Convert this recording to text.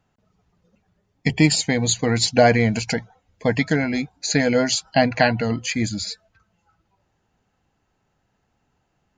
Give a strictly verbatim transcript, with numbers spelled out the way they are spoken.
It is famous for its dairy industry, particularly Salers and Cantal cheeses.